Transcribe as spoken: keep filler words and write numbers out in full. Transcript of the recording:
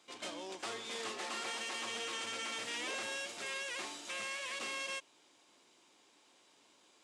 over you.